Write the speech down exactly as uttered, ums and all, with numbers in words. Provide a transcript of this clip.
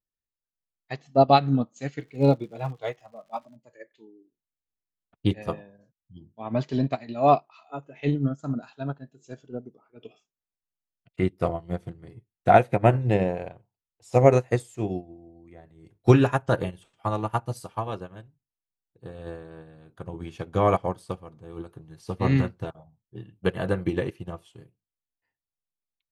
حتّة بقى بعد ما تسافر كده بيبقى لها متعتها بقى، بعد ما أنت تعبت و أكيد طبعًا. آآ إمم. وعملت اللي أنت اللي هو حققت حلم مثلًا من أحلامك إن أنت تسافر ده بيبقى حاجة تحفة. أكيد طبعًا مِيّة في المِيّة. أنت عارف كمان السفر ده تحسّه يعني كل حتّى يعني سبحان الله حتّى الصحابة زمان آآ كانوا بيشجّعوا على حوار السفر ده، يقول لك إن السفر ده إمم. أنت البني آدم بيلاقي فيه نَفْسه يعني.